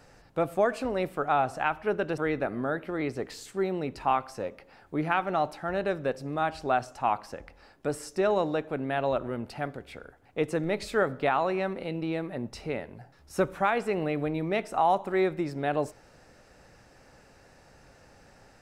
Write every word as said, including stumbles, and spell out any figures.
But fortunately for us, after the discovery that mercury is extremely toxic, we have an alternative that's much less toxic, but still a liquid metal at room temperature. It's a mixture of gallium, indium, and tin. Surprisingly, when you mix all three of these metals